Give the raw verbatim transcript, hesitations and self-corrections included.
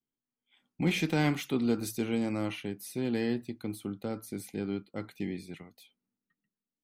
Мы считаем, что для достижения нашей цели эти консультации следует активизировать.